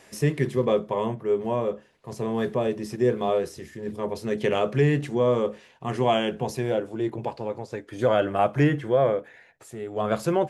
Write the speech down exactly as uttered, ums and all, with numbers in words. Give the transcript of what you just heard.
C'est que tu vois, bah, par exemple, moi, quand sa maman est pas est décédée, elle m'a, c'est, je suis une des premières personnes à qui elle a appelé, tu vois. Un jour, elle pensait, elle voulait qu'on parte en vacances avec plusieurs, elle m'a appelé, tu vois. C'est, ou inversement,